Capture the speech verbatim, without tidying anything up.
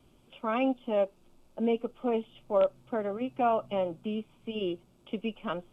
trying to make a push for Puerto Rico and D C to become